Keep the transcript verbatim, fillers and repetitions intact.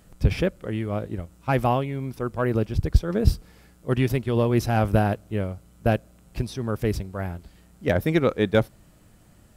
to ship? Are you, uh, you know, high volume third-party logistics service? Or do you think you'll always have that, you know, that consumer-facing brand? Yeah, I think it'll, it definitely